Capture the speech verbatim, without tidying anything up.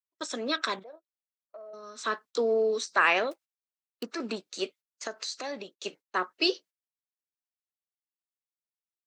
Pesennya kadang, eee, satu style itu dikit, satu style dikit, tapi